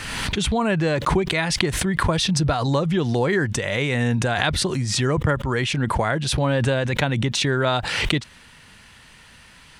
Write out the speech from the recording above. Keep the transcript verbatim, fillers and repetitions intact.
Just wanted to quick ask you three questions about Love Your Lawyer Day, and uh, absolutely zero preparation required. Just wanted uh, to kind of get your uh, get.